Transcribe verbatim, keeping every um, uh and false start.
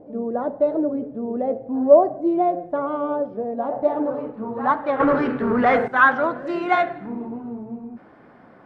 D'où la terre nourrit tous les fous, aussi les sages. La terre nourrit tout, la terre nourrit tous les sages, aussi les fous.